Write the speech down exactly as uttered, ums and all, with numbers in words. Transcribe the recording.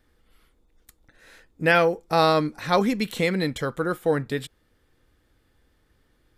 Now, um, how he became an interpreter for indigenous